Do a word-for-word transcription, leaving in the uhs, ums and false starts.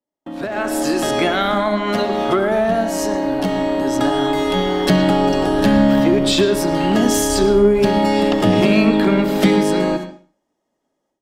Past is gone, the present is now. Future's a mystery.